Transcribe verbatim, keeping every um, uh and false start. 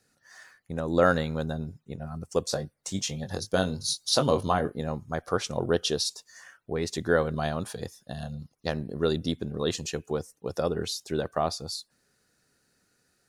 you know, learning, and then, you know, on the flip side, teaching it has been some of my, you know, my personal richest ways to grow in my own faith and, and really deepen the relationship with, with others through that process.